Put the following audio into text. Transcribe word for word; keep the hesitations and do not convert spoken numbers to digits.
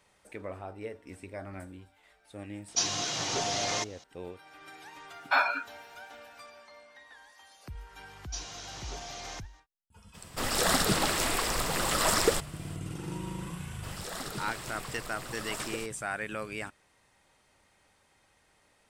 के बढ़ा दिया है, इसी कारण अभी सोने है। तो आग तापते तापते देखिए सारे लोग यहाँ